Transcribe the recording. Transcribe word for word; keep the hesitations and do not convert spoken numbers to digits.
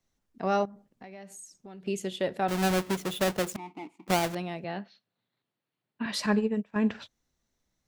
Well, I guess one piece of shit found another piece of shit. That's not that surprising, I guess. Gosh, how do you even find